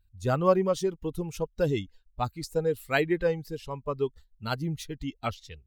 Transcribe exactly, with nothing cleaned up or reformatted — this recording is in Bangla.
জানুয়ারি মাসের প্রথম সপ্তাহেই পাকিস্তানের ফ্রাইডে টাইমসের সম্পাদক নাজিম শেঠি আসছেন